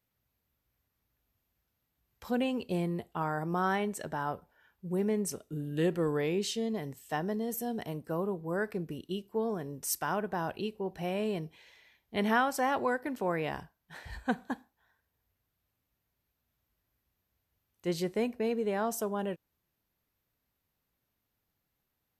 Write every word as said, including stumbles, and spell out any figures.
putting in our minds about women's liberation and feminism and go to work and be equal and spout about equal pay and and how's that working for you? Did you think maybe they also wanted